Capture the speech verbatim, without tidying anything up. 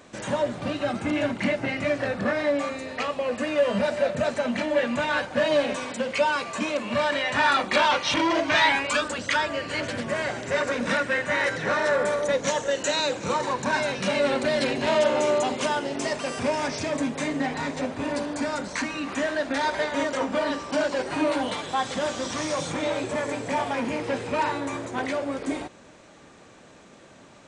Coach B, I'm still dipping in the green. I'm a real hustler, plus I'm doing my thing. Look, I get money, how about you, man? Look, we slanging this and that, and we pumping that drum. They pumping that drum, right? They already know. I'm climbing at the car show, we in the action booth. Dub C, Dylan, rapping in the rest for the crew. I dug the real big every time I hit the spot. I know when people